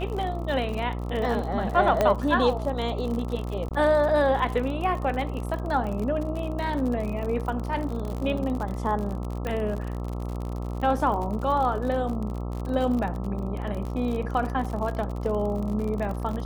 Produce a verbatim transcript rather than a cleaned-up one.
นิดนึงอะไรเงี้ยเออเหมือนข้อสอบสอบที่ดิฟใช่ไหมอินทิเกรตเออเอออาจจะมียากกว่านั้นอีกสักหน่อยนู่นนี่นั่นอะไรเงี้ยมีฟังก์ชันนิดนึงฟังก์ชันเออแนวสองก็เริ่มเริ่มแบบมีอะไรที่ค่อนข้างเฉพาะเจาะจงมีแบบฟังก์